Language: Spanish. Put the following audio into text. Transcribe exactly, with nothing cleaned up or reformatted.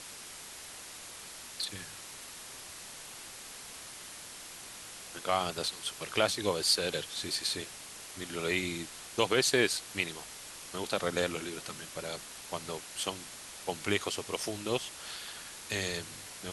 Sí, me encanta, es un super clásico bestseller. Sí, sí, sí. Y lo leí dos veces mínimo. Me gusta releer los libros también para cuando son complejos o profundos. Eh, me